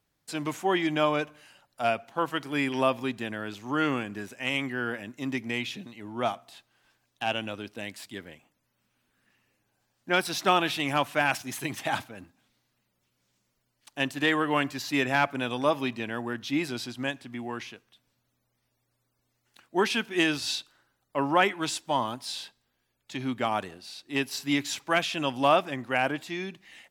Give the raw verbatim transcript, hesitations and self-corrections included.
And before you know it, a perfectly lovely dinner is ruined as anger and indignation erupt at another Thanksgiving. You know, it's astonishing how fast these things happen. And today we're going to see it happen at a lovely dinner where Jesus is meant to be worshiped. Worship is a right response to who God is. It's the expression of love and gratitude